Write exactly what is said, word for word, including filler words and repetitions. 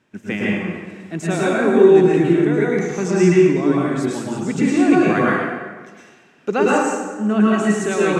and family. And so overall, they've given very positive, glowing responses, which is really great. But that's not necessarily